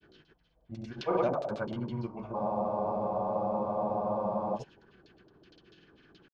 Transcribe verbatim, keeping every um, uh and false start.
Diese Folter verging ihm sowohl